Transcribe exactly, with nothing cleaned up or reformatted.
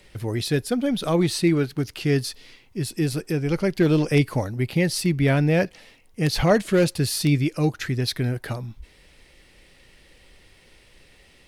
Before he said, sometimes all we see with, with kids is, is they look like they're a little acorn. We can't see beyond that. And it's hard for us to see the oak tree that's going to come.